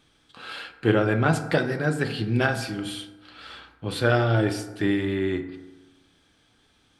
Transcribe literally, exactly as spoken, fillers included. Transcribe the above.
pero además cadenas de gimnasios. O sea, este,